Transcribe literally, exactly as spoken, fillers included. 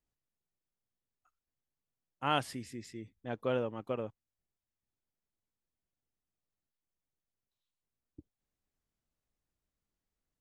Ah, sí, sí, sí, me acuerdo, me acuerdo.